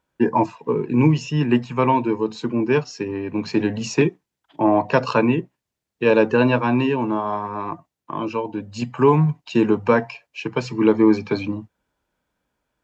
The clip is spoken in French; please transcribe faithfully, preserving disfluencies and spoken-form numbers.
Et en Fr heu, nous ici, l'équivalent de votre secondaire, c'est donc c'est le lycée en quatre années et à la dernière année, on a un un genre de diplôme qui est le bac. Je sais pas si vous l'avez aux États-Unis?